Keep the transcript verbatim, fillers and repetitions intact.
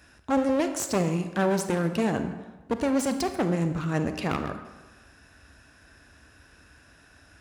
On the next day, I was there again, but there was a different man behind the counter.